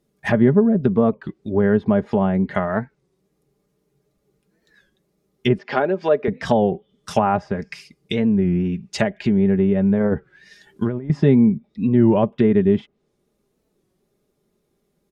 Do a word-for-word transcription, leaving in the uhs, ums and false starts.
Have you ever read the book, Where's My Flying Car? It's kind of like a cult classic in the tech community, and they're releasing new updated issues.